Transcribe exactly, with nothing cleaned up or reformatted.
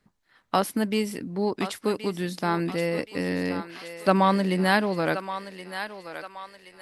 Aslında biz bu üç boyutlu düzlemde e, zamanı lineer olarak